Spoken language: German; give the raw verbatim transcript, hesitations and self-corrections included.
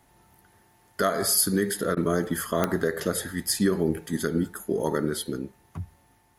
Da ist zunächst einmal die Frage der Klassifizierung dieser Mikroorganismen.